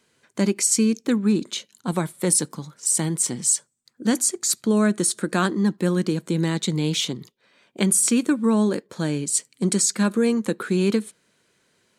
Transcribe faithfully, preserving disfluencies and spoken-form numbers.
that exceed the reach of our physical senses. Let's explore this forgotten ability of the imagination and see the role it plays in discovering the creative